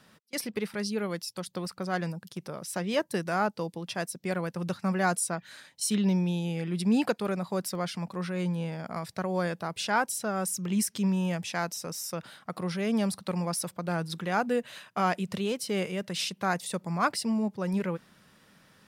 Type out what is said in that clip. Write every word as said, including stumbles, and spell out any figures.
Если перефразировать то, что вы сказали на какие-то советы, да, то, получается, первое — это вдохновляться сильными людьми, которые находятся в вашем окружении. А второе — это общаться с близкими, общаться с окружением, с которым у вас совпадают взгляды. А и третье — это считать все по максимуму, планировать.